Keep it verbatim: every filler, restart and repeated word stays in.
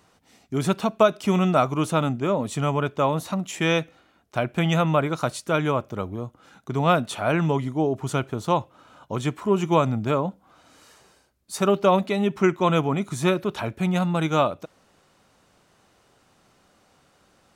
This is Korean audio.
요새 텃밭 키우는 낙으로 사는데요. 지난번에 따온 상추에 달팽이 한 마리가 같이 딸려왔더라고요. 그동안 잘 먹이고 보살펴서 어제 풀어주고 왔는데요. 새로 따온 깻잎을 꺼내보니 그새 또 달팽이 한 마리가